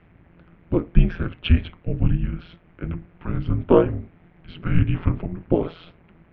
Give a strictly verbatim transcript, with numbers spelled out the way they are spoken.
But things have changed over the years, and the present time is very different from the past.